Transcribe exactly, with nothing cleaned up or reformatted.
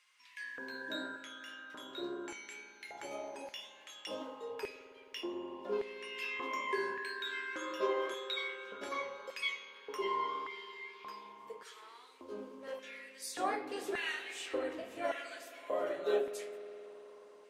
Stork is rather short if you're left.